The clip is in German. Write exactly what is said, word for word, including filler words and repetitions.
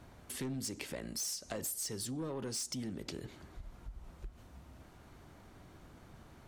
Filmsequenz als Zäsur oder Stilmittel.